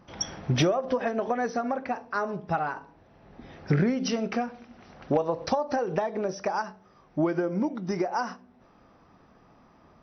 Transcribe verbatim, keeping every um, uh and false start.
jawaabtu waxay noqonaysaa marka ampara regionka wada total darkness ka ah wada mugdiga ah